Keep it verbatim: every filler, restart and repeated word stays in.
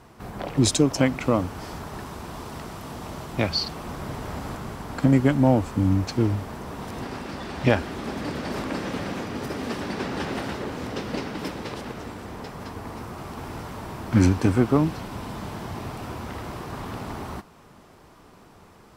You still take drugs? Yes. Can you get morphine too? Yeah. Is it difficult?